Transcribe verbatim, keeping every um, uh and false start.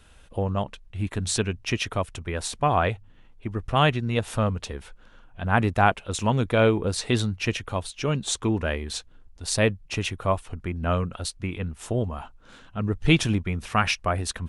or not he considered Chichikov to be a spy, he replied in the affirmative, and added that as long ago as his and Chichikov's joint school days, the said Chichikov had been known as the informer, and repeatedly been thrashed by his companions